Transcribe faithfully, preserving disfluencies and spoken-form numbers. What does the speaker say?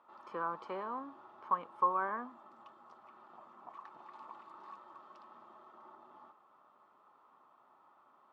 two oh two point four.